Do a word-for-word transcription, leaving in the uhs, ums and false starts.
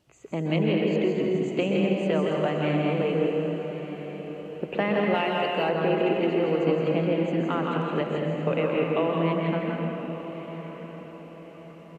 and many of the students sustained themselves by manual labor. The plan of life that God gave to Israel was intended as an object lesson for every all mankind.